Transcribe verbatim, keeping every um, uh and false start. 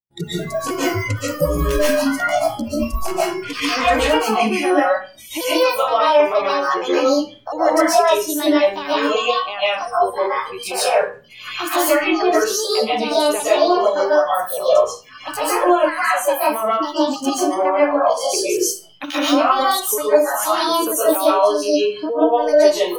Economics, political science, sociology, world religion,